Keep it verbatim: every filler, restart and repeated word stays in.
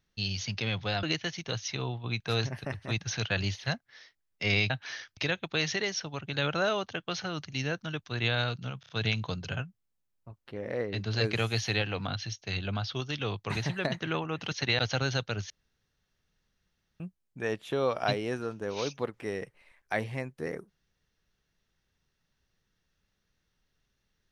y sin que me puedan. Porque esta situación un poquito, este, un poquito surrealista, eh, creo que puede ser eso, porque la verdad otra cosa de utilidad no le podría, no lo podría encontrar. Ok, Entonces creo que pues sería lo más, este, lo más útil, o porque simplemente luego lo otro sería pasar desapercibido. de hecho ahí es donde voy porque hay gente